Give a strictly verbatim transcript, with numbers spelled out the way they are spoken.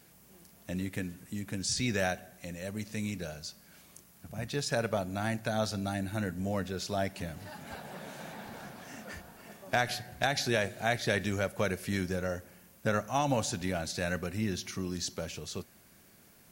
And you can you can see that in everything he does. If I just had about nine thousand nine hundred more just like him. actually, actually, I actually I do have quite a few that are that are almost a Deion standard, but he is truly special. So.